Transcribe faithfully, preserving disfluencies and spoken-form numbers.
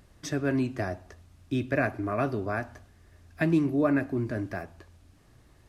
Sa vanitat i prat mal adobat a ningú han acontentat.